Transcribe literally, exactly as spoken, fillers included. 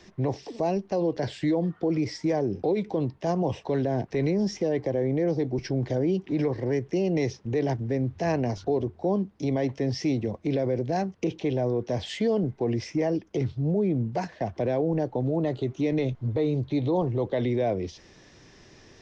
Nos falta dotación policial. Hoy contamos con la tenencia de carabineros de Puchuncaví y los retenes de Las Ventanas, Orcón y Maitencillo. Y la verdad es que la dotación policial es muy baja para una comuna que tiene veintidós localidades.